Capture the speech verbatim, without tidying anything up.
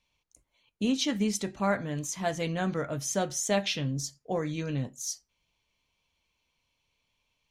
Each of these departments has a number of subsections or units.